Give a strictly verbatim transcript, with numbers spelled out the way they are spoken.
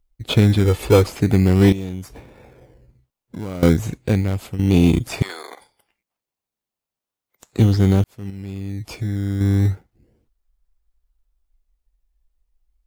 The change of the flux to the meridians was enough for me to, it was enough for me to